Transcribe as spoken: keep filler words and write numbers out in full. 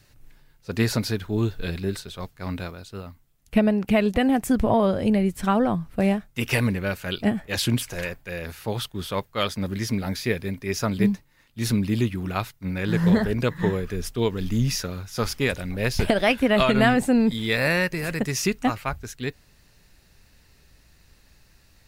Så det er sådan set hovedledelsesopgaven der, hvor jeg sidder. Kan man kalde den her tid på året en af de travlere for jer? Det kan man i hvert fald. Ja. Jeg synes da, at uh, forskudsopgørelsen, når vi ligesom lancerer den, det er sådan lidt mm. ligesom lille juleaften. Alle går og venter på et uh, stort release, og så sker der en masse. Er det rigtigt? Er det nærmest sådan... Ja, det er det. Det sidder ja. faktisk lidt.